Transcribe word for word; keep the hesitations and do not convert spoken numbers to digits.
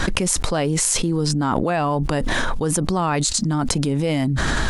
took his place. He was not well, but was obliged not to give in.